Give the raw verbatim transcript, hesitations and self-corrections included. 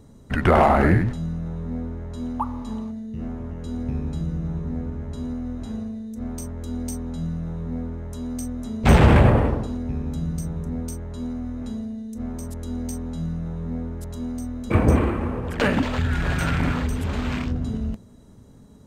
To die?